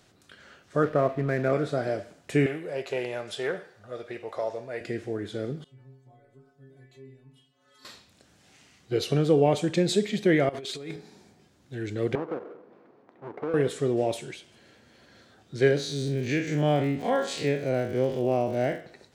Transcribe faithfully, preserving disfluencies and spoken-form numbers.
First off, you may notice I have two A K Ms here. Other people call them A K forty-sevens. This one is a Wasser ten sixty-three, obviously. There's no doubt. Notorious for the Wassers. This is an Egyptian Mahdi arch kit that I built a while back.